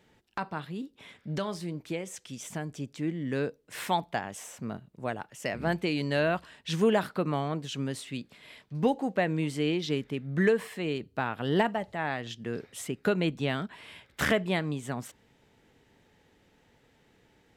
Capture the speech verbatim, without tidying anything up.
à Paris, dans une pièce qui s'intitule Le Fantasme. Voilà, c'est à vingt et une heures. Je vous la recommande. Je me suis beaucoup amusée. J'ai été bluffée par l'abattage de ces comédiens, très bien mis en scène.